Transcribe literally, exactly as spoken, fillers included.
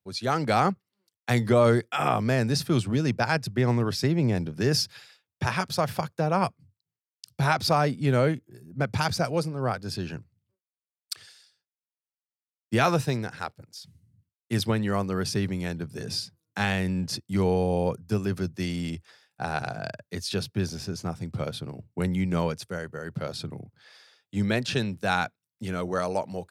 was younger and go, oh man, this feels really bad to be on the receiving end of this. Perhaps I fucked that up. Perhaps I, you know, perhaps that wasn't the right decision. The other thing that happens is when you're on the receiving end of this and you're delivered the, uh, it's just business, it's nothing personal, when you know it's very, very personal. You mentioned that, you know, we're a lot more